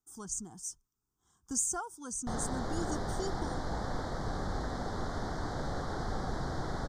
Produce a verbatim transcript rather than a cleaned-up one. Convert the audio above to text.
selflessness. The selflessness would be the people